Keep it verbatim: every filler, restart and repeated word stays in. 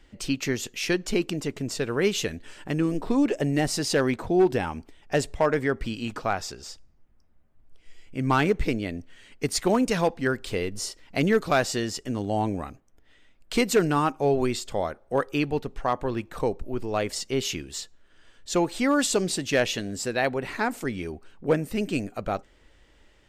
teachers should take into consideration and to include a necessary cool down as part of your P E classes. In my opinion, it's going to help your kids and your classes in the long run. Kids are not always taught or able to properly cope with life's issues. So here are some suggestions that I would have for you when thinking about